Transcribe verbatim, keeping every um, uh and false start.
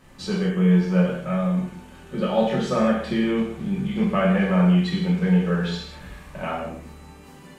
Specifically is that um, there's Ultrasonic two. You, you can find him on YouTube and Thingiverse. Um,